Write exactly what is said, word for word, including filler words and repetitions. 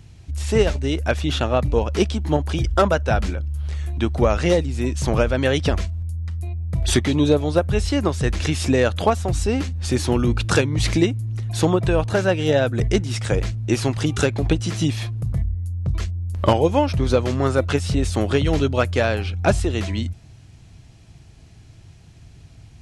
C R D affiche un rapport équipement-prix imbattable. De quoi réaliser son rêve américain. Ce que nous avons apprécié dans cette Chrysler trois cents C, c'est son look très musclé, son moteur très agréable et discret, et son prix très compétitif. En revanche, nous avons moins apprécié son rayon de braquage assez réduit